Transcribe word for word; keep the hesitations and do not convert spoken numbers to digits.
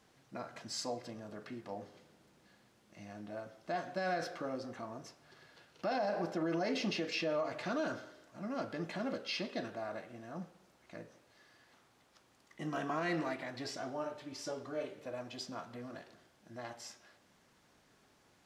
not consulting other people. And uh, that, that has pros and cons. But with the relationship show, I kind of, I don't know, I've been kind of a chicken about it, you know? Like I, in my mind, like I just, I want it to be so great that I'm just not doing it. And that's,